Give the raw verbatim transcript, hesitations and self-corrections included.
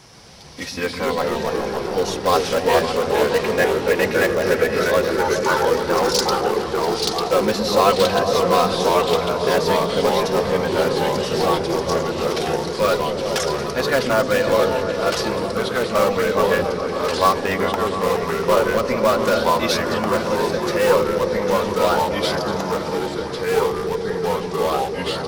You see the kind of like little spots right here, where they connect, where they connect with everything. So Mississauga has spots, that's pretty much until him and Mississauga. But this guy's not very hard. I've seen this guy's not very hard. A lot bigger. But one thing about the Eastern Timber is the tail. One thing about the Eastern Timber is the tail. One thing about the Eastern